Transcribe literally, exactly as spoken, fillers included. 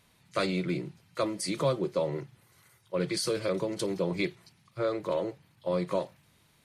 第二年禁止該活動，我哋必須向公眾道歉。香港愛國